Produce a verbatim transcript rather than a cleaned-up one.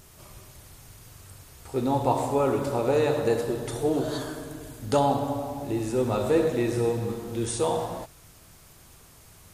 Prenant parfois le travers d'être trop dans les hommes, avec les hommes de sang,